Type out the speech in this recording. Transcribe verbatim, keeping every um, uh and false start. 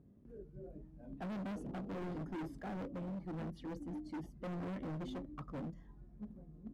Our bus operator includes Scarlett Band, who run services to Spennymoor and Bishop Auckland.